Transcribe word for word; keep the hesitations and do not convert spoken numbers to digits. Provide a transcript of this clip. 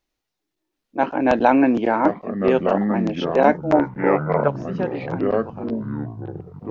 Nach einer langen Jagd wäre auch eine Stärkung doch sicherlich angebracht.